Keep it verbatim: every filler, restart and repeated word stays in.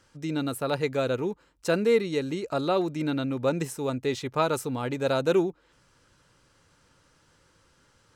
ಅಲ್ಲಾವುದ್ದೀನನ ಸಲಹೆಗಾರರು ಚಂದೇರಿಯಲ್ಲಿ ಅಲ್ಲಾವುದ್ದೀನನನ್ನು ಬಂಧಿಸುವಂತೆ ಶಿಫಾರಸು ಮಾಡಿದರಾದರೂ